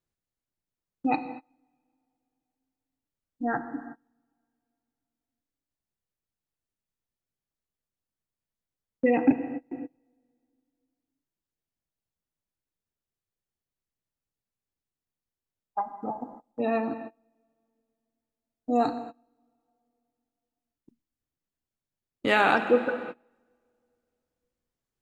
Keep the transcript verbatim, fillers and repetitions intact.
Ja, ja, ja, ja, ja, ja, gut.